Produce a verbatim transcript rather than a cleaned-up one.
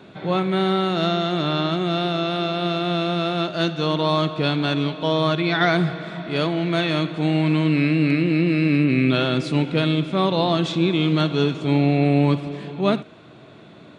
وما أدراك ما القارعة يوم يكون الناس كالفراش المبثوث